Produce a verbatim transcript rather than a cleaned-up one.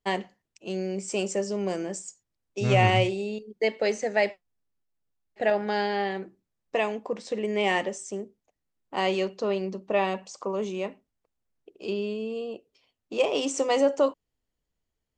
em ciências humanas. E Uhum. aí depois você vai para uma para um curso linear assim. Aí eu tô indo para psicologia e e é isso, mas eu tô